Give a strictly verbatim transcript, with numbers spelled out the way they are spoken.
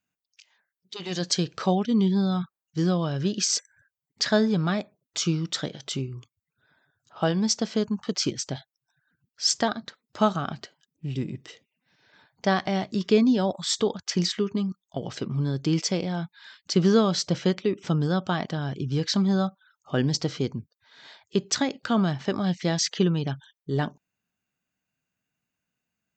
Du lytter til Korte Nyheder, Hvidovre Avis, tredje maj tyve treogtyve. Holmestafetten på tirsdag. Start parat løb. Der er igen i år stor tilslutning, over fem hundrede deltagere, til Hvidovre stafetløb for medarbejdere i virksomheder, Holmestafetten. Et tre komma femoghalvfjerds kilometer langt